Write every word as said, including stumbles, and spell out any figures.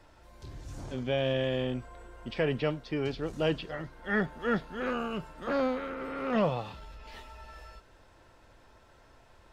And then you try to jump to his ledge.